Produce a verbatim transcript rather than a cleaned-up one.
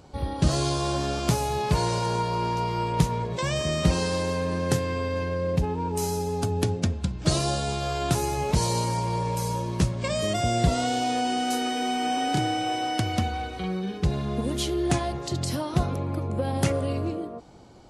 Would you like to talk about it?